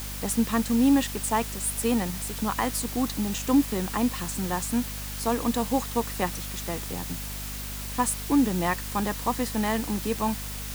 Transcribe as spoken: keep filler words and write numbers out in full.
dessen pantomimisch gezeigte Szenen sich nur allzu gut in den Stummfilm einpassen lassen, soll unter Hochdruck fertiggestellt werden. Fast unbemerkt von der professionellen Umgebung